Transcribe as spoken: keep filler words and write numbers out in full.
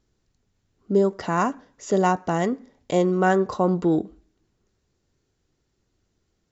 Milkha Sellapan and Mankombu